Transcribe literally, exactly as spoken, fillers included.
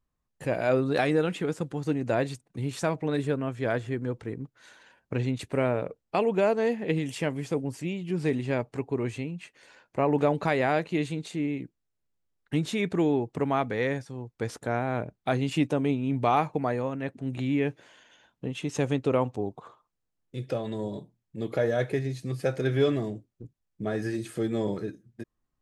Ca- eu ainda não tive essa oportunidade. A gente estava planejando uma viagem, eu e meu primo, pra gente pra alugar, né? Ele tinha visto alguns vídeos, ele já procurou gente pra alugar um caiaque e a gente a gente ir pro, pro mar aberto, pescar, a gente ir também em barco maior, né, com guia, a gente se aventurar um pouco. Então, no, no caiaque a gente não se atreveu, não. Mas a gente foi no.